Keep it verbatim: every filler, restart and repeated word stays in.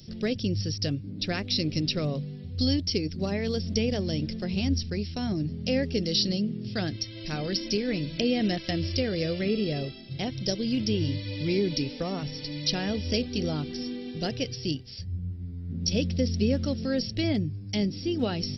braking system, traction control, Bluetooth wireless data link for hands-free phone, air conditioning, front, power steering, A M F M stereo radio, F W D, rear defrost, child safety locks, bucket seats. Take this vehicle for a spin and see why